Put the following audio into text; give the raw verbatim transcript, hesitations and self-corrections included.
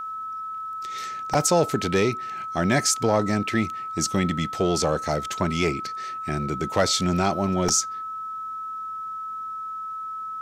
That's all for today. Our next blog entry is going to be Polls Archive twenty-eight, and the question in that one was,